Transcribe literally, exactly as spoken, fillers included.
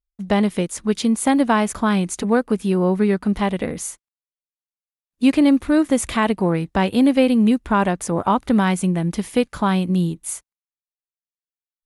benefits which incentivize clients to work with you over your competitors. You can improve this category by innovating new products or optimizing them to fit client needs.